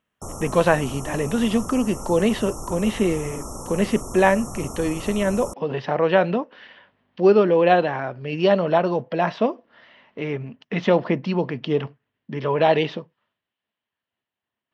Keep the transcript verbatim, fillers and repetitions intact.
de cosas digitales. Entonces yo creo que con eso, con ese, con ese plan que estoy diseñando o desarrollando, puedo lograr a mediano o largo plazo em, ese objetivo que quiero, de lograr eso.